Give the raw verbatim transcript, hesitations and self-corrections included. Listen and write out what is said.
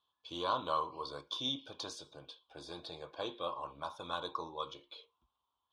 Peano was a key participant, presenting a paper on mathematical logic.